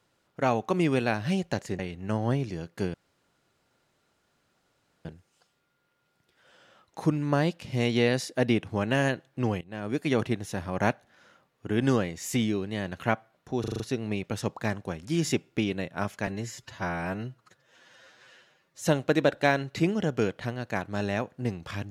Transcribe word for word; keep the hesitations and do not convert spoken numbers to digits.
เราก็มีเวลาให้ตัดสินใจน้อยเหลือเกินคุณไมค์เฮเยสอดีตหัวหน้าหน่วยนาวิกโยธินสหรัฐหรือหน่วยซีลเนี่ยนะครับผู้ซึ่งมีประสบการณ์กว่ายี่สิบปีในอัฟกานิสถานสั่งปฏิบัติการทิ้งระเบิดทางอากาศมาแล้ว หนึ่งพัน